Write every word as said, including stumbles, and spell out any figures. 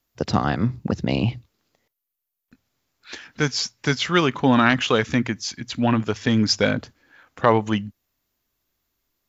the time with me. That's that's really cool, and actually I think it's it's one of the things that probably